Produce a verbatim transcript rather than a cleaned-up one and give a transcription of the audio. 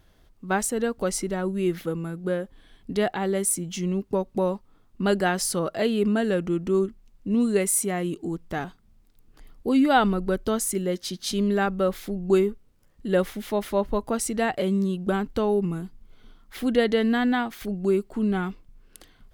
va se ɖe kɔsiɖa wuieve megbe ɖe ale si dzinukpɔkpɔ megasɔ eye mele ɖoɖo nu ɣe sia ɣi o ta. Woyɔa amegbetɔ si le tsitsim la be fugboe le fufɔfɔ ƒe kɔsiɖa enyi gbãtɔwo me. Fuɖeɖe nana fugboe kuna.